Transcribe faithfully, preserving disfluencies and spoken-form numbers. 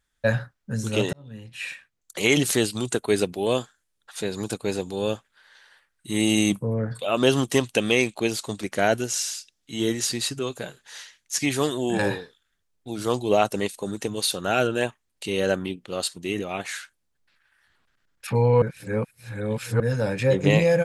É, Porque exatamente. ele fez muita coisa boa, fez muita coisa boa e Foi. ao mesmo tempo também coisas complicadas e ele se suicidou, cara. Diz que João, É, o, o João Goulart também ficou muito emocionado, né? Que era amigo próximo dele, eu acho. foi, foi, foi, foi verdade. É, Ele ele vem. era